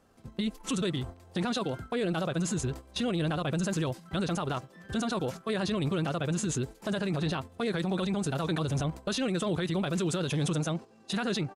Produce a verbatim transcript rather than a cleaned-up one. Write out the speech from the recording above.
一、数值对比，健康效果，胃液能达到百分之四十，心若宁能达到百分之三十六，两者相差不大。增伤效果，胃液和心若宁不能达到百分之四十，但在特定条件下，胃液可以通过高精通子达到更高的增伤，而心若宁的专五可以提供百分之五十二的全元素增伤。其他特性，